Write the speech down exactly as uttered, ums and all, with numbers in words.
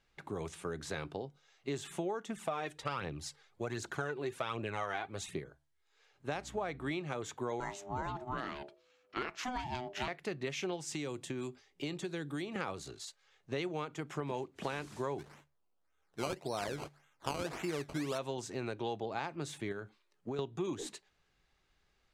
growth, for example, is four to five times what is currently found in our atmosphere. That's why greenhouse growers worldwide actually inject additional C O two into their greenhouses. They want to promote plant growth. Likewise, higher C O two levels in the global atmosphere will boost